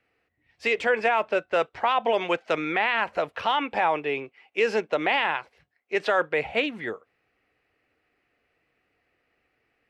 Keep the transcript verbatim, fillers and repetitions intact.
See, it turns out that the problem with the math of compounding isn't the math, it's our behavior.